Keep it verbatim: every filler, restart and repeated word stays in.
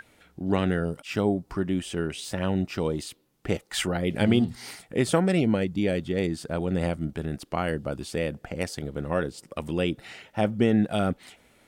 runner, show producer, sound choice picks, right? I mean, so many of my D I Js, uh, when they haven't been inspired by the sad passing of an artist of late, have been uh,